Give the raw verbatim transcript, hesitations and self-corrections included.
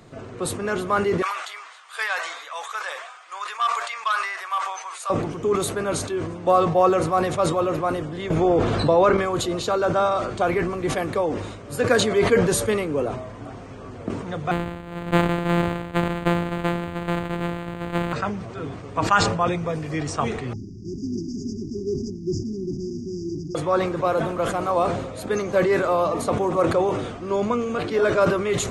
په سپینرز باندې د ټیم ښه یادېږي او ښه دی. نو د ما په ټیم باندې د ما په ټولو سپینرز بالرز باندې فاست بالرز باندې بلیو وو، باور مې و چې انشاءالله دا ټارګېټ موږ ډیفینډ کوو ځکه چې وکټ د سپینینګ والا هم په فاست بالینګ باندې ډېر حساب کوي. بالینګ لپاره دومره ښه نه وه، سپینینګ ته ډېر سپورټ ورکوو. نو موږ مخکې لکه د میچ